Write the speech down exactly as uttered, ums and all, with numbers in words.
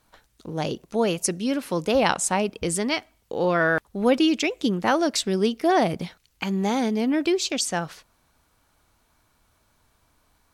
Like, boy, it's a beautiful day outside, isn't it? Or, what are you drinking? That looks really good. And then introduce yourself.